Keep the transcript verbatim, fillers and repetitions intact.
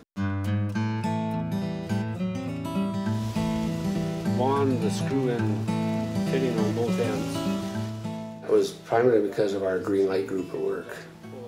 On the screw-in fitting on both ends. It was primarily because of our green light group at work.